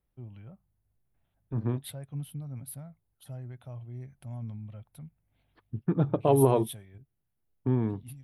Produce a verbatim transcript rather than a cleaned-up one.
oluyor. Hı hı. Çay konusunda da mesela çay ve kahveyi tamamen bıraktım. Allah Robusta Allah. çayı, Hmm.